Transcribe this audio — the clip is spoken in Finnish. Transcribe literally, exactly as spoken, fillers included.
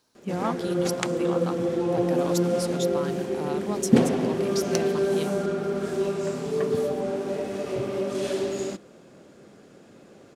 Joo. Kiinnostaa tilata tai käydä ostamassa jostain ää, ruotsalaisen blogin Stefan Hill.